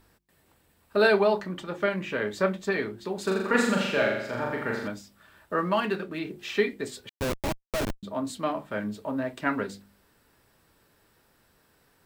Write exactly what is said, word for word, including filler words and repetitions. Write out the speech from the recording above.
Hello, welcome to the phone show seventy-two. It's also the Christmas show, so happy Christmas. A reminder that we shoot this show on smartphones on their cameras.